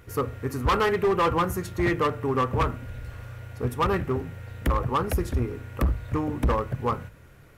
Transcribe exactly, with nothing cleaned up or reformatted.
So it is one ninety-two dot one sixty-eight dot two dot one. So it's one ninety-two dot one sixty-eight dot two dot one.